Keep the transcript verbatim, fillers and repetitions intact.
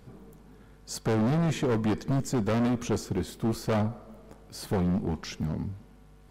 Spełnienie się obietnicy danej przez Chrystusa swoim uczniom.